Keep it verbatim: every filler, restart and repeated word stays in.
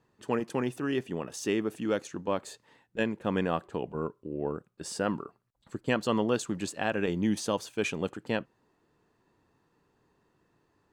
twenty twenty-three, if you want to save a few extra bucks, then come in October or December. For camps on the list, we've just added a new self-sufficient lifter camp.